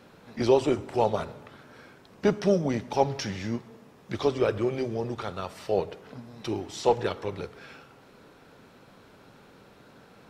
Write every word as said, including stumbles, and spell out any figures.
is also a poor man. People will come to you because you are the only one who can afford mm-hmm. to solve their problem.